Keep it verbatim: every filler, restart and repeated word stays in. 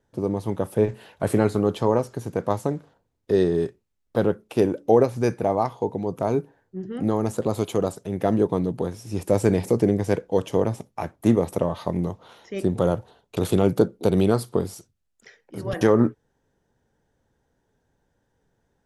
te tomas un café, al final son ocho horas que se te pasan, eh, pero que el- horas de trabajo como tal Ujú. no van a ser las ocho horas. En cambio, cuando pues si estás en esto, tienen que ser ocho horas activas trabajando sin Sí, parar, que al final te terminas pues y bueno. yo